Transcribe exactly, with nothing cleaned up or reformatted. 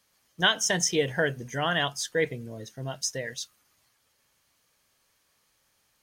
Not since he had heard the drawn-out scraping noise from upstairs.